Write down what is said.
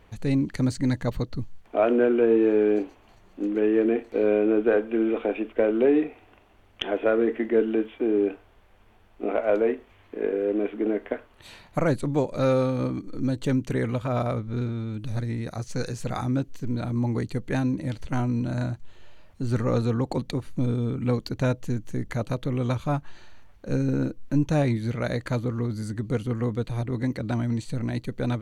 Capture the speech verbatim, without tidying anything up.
حتين كمسجنك فوتو أنا اللي مبينه نزعت دل خفيف قال لي حسابك قلت علي مسجنك الرئيس أبو ما كم تري لها بدحري عشر عامات من إثيوبيان إيرتران زر زر قلت لو تتات كاتاتو لها انتاي زرائي كازولو زيزقبر زولو بتحد وقن قدامي منسترنا إثيوبيانا